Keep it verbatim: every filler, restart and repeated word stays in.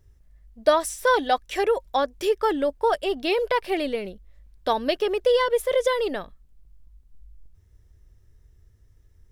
ଦଶ ଲକ୍ଷରୁ ଅଧିକ ଲୋକ ଏ ଗେମ୍‌ଟା ଖେଳିଲେଣି । ତମେ କେମିତି ୟା ବିଷୟରେ ଜାଣିନ?